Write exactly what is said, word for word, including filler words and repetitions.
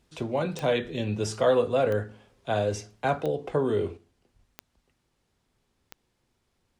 to one type in The Scarlet Letter as Apple Peru.